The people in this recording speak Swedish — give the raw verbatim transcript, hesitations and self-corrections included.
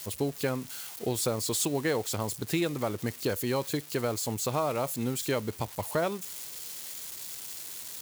boken. Och sen så såg jag också hans beteende väldigt mycket. För jag tycker väl som så här, för nu ska jag bli pappa själv.